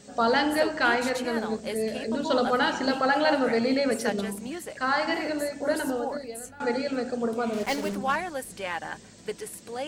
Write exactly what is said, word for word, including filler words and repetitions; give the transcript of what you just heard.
பழங்கள், காய்கறிகள் இருக்கு. இன்னும் சொல்ல போனா சில பழங்களை நம்ம வெளியிலே வச்சிடலாம். காய்கறிகளை கூட நம்ம வந்து எதனா வெளியில் வைக்க முடியுமோ அதை வச்சிடலாம்.